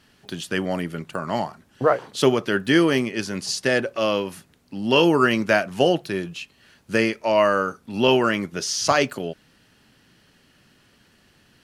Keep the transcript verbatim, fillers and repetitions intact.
they won't even turn on. Right. So what they're doing is instead of lowering that voltage, they are lowering the cycle.